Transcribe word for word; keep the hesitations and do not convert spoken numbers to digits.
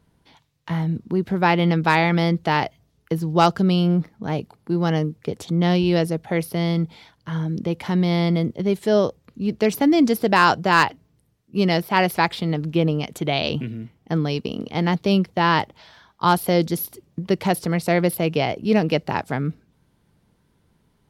Um, we provide an environment that is welcoming, like we want to get to know you as a person. Um, they come in and they feel you, there's something just about that, you know, satisfaction of getting it today mm-hmm. and leaving. And I think that also just the customer service I get, you don't get that from